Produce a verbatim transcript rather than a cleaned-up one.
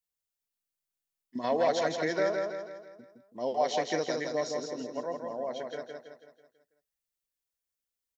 ما هو عشان كده ما هو عشان كده تأليف جوه الثالث المقرب، ما هو عشان كده